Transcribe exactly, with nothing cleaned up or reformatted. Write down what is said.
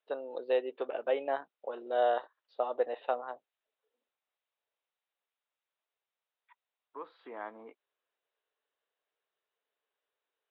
المؤذية دي بتبقى باينة والّا صعب نفهمها؟ بُص يعني